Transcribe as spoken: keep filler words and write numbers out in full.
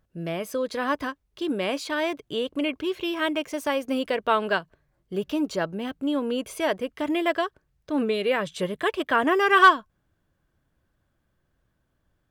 मैं सोच रहा था कि मैं शायद एक मिनट भी फ्री हैंड एक्सरसाइज़ नहीं कर पाऊँगा, लेकिन जब मैं अपनी उम्मीद से अधिक करने लगा तो मेरे आश्चर्य का ठिकाना न रहा।